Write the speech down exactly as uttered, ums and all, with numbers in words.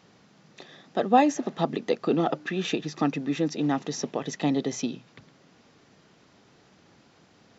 But why serve a public that could not appreciate his contributions enough to support his candidacy?